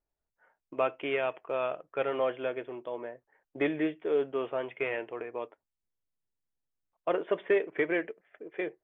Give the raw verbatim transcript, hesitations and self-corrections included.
बाकी आपका करण औजला के सुनता हूँ मैं। दिलजीत दोसांझ के हैं थोड़े बहुत। और सबसे फेवरेट फे,